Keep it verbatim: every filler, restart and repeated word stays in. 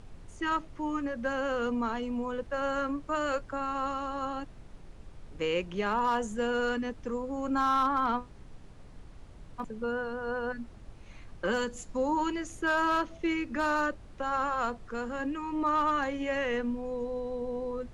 se-afundă mai mult în păcat. Veghează într-una văd, îți spun să fii gata că nu mai e mult.